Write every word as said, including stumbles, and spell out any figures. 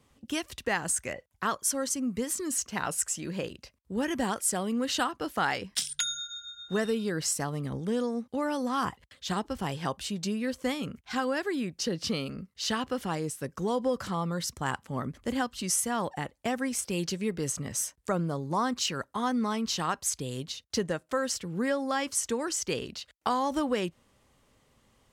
Gift Basket, outsourcing business tasks you hate. What about selling with Shopify? Whether you're selling a little or a lot, Shopify helps you do your thing, however you cha-ching. Shopify is the global commerce platform that helps you sell at every stage of your business. From the launch your online shop stage to the first real-life store stage, all the way